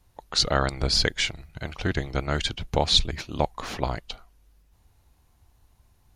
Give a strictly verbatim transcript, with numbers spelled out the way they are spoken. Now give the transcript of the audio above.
Books are in this section, including the noted Bosley Lock Flight.